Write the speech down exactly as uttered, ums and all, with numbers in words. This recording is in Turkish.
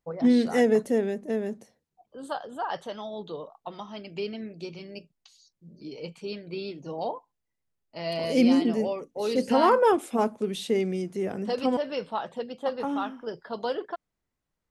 o Hmm, yaşlarda. evet, evet, evet. Z- zaten oldu ama hani benim gelinlik eteğim değildi o. Ee, Yani Emindin. o, o Şey yüzden tamamen farklı bir şey miydi yani? tabii Tamam. tabii fa- tabii tabii Aa, farklı kabarık